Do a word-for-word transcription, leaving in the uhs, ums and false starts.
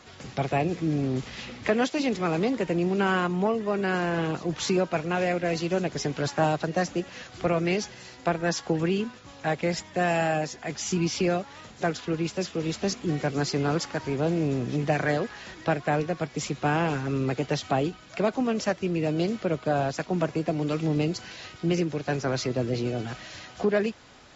Per tant, que no està gens malament, que tenim una molt bona opció per anar a veure a Girona, que sempre està fantàstic, però a més per descobrir aquesta exhibició dels floristes, floristes internacionals que arriben d'arreu per tal de participar en aquest espai, que va començar tímidament però que s'ha convertit en un dels moments més importants de la ciutat de Girona. Coralí